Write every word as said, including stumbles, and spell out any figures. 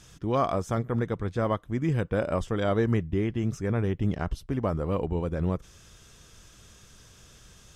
තුවා සංක්‍රමණික ප්‍රජාවක් විදිහට ඔස්ට්‍රේලියාවේ මේ ඩේටින්ග්ස් ගැන ඩේටිං ඇප්ස් පිළිබඳව ඔබව දැනුවත්